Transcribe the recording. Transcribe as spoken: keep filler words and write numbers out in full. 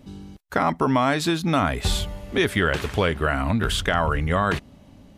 Compromise is nice if you're at the playground or scouring yards.